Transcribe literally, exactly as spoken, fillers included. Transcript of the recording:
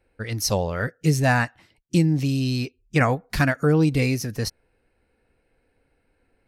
in solar is that in the, you know, kind of early days of this